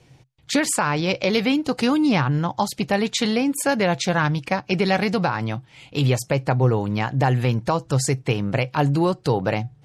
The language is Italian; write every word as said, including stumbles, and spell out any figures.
Cersaie è l'evento che ogni anno ospita l'eccellenza della ceramica e dell'arredobagno e vi aspetta a Bologna dal ventotto settembre al due ottobre.